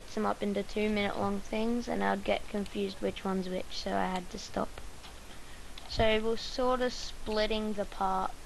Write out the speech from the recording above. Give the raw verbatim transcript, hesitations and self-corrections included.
them up into two minute long things, and I'd get confused which one's which, so I had to stop. So we're sort of splitting the part